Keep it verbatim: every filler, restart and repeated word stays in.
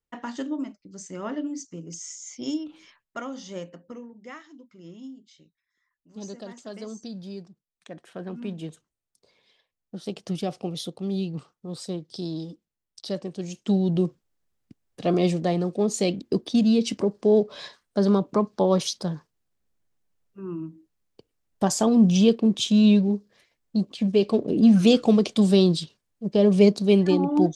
A partir do momento que você olha no espelho e se projeta para o lugar do cliente, Eu você quero vai te fazer saber um se. pedido. Quero te fazer um Hum, pedido. Eu sei que tu já conversou comigo, eu sei que tu já tentou de tudo pra me ajudar e não consegue. Eu queria te propor fazer uma proposta, hum, passar um dia contigo e te ver com- e ver como é que tu vende. Eu quero ver tu vendendo por